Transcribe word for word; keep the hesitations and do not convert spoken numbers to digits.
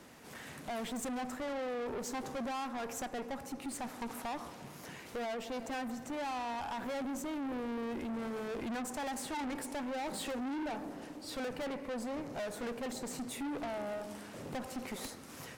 Euh, je les ai montrés au, au centre d'art euh, qui s'appelle Porticus à Francfort. Euh, j'ai été invitée à, à réaliser une, une, une installation en extérieur sur l'île sur lequel est posé, euh, sur lequel se situe euh, Porticus.